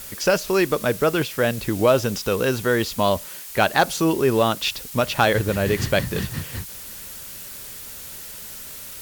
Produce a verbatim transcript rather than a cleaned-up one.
successfully, but my brother's friend, who was and still is very small, got absolutely launched much higher than I'd expected.